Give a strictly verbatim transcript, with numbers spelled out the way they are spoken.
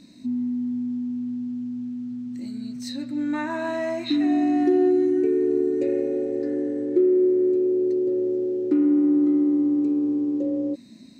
Then you took my hand,